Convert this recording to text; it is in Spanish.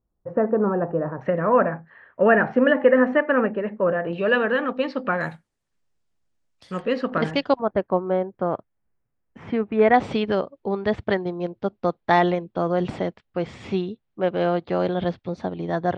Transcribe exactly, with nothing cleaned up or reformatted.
ser que no me la quieras hacer ahora. O bueno, sí me la quieres hacer, pero me quieres cobrar. Y yo la verdad no pienso pagar. No pienso Es que pagar. como te comento, si hubiera sido un desprendimiento total en todo el set, pues sí, me veo yo en la responsabilidad de